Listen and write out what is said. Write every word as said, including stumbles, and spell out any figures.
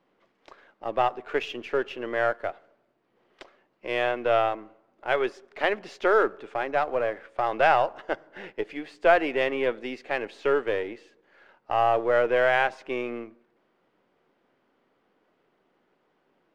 about the Christian church in America. And um, I was kind of disturbed to find out what I found out. If you've studied any of these kind of surveys uh, where they're asking